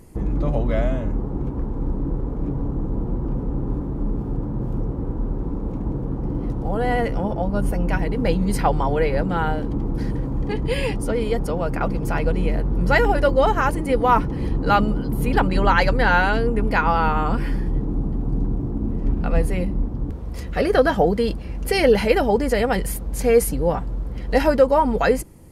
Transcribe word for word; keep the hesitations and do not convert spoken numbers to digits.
都好嘅。我咧，我我個性格係啲未雨綢繆嚟噶嘛，所以一早就搞掂晒嗰啲嘢，唔使去到嗰一下先至，哇，臨屎淋尿瀨咁樣，點搞啊？係咪先？喺呢度都好啲，即係喺度好啲就因為車少啊，你去到嗰個位。